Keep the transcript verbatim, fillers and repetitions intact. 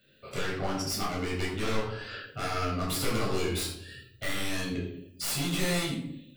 thirty points, it's not going to be a big deal. Um, I'm still going to lose. And C J,